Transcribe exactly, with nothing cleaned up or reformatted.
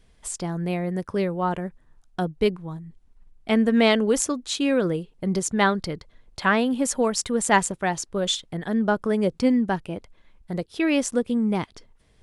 down there in the clear water, a big one. And the man whistled cheerily and dismounted, tying his horse to a sassafras bush and unbuckling a tin bucket and a curious-looking net